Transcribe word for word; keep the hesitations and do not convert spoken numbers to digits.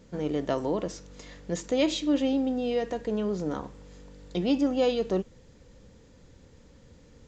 или Долорес. Настоящего же имени ее я так и не узнал. Видел я ее только